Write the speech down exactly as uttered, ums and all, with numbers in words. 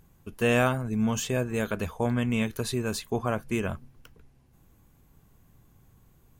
Πρωταία δημόσια διακατεχόμενη έκταση δασικού χαρακτήρα.